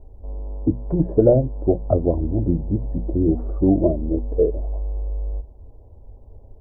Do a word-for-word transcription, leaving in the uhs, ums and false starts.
Et tout cela pour avoir voulu disputer au flot un notaire.